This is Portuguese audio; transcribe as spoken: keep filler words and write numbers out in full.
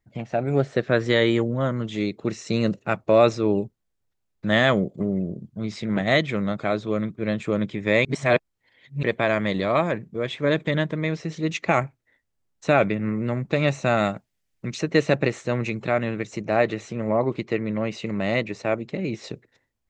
Quem sabe você fazer aí um ano de cursinho após o, né, o, o, o ensino médio, no caso, o ano, durante o ano que vem, e se preparar melhor, eu acho que vale a pena também você se dedicar, sabe? Não não tem essa. Não precisa ter essa pressão de entrar na universidade assim logo que terminou o ensino médio, sabe? Que é isso.